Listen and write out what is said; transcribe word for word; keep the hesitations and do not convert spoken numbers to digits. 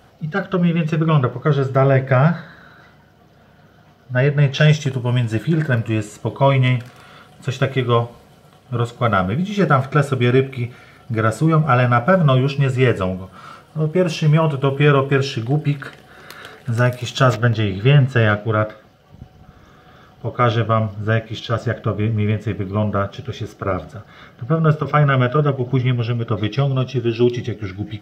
I tak to mniej więcej wygląda. Pokażę z daleka. Na jednej części tu pomiędzy filtrem, tu jest spokojniej. Coś takiego rozkładamy. Widzicie, tam w tle sobie rybki grasują, ale na pewno już nie zjedzą go. No, pierwszy miod, dopiero pierwszy głupik. Za jakiś czas będzie ich więcej akurat. Pokażę Wam za jakiś czas, jak to mniej więcej wygląda, czy to się sprawdza. Na pewno jest to fajna metoda, bo później możemy to wyciągnąć i wyrzucić, jak już głupik